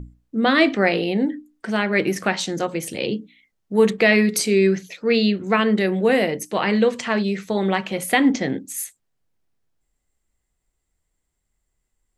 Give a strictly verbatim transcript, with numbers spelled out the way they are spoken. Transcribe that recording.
my brain, because I wrote these questions, obviously, would go to three random words, but I loved how you form like a sentence.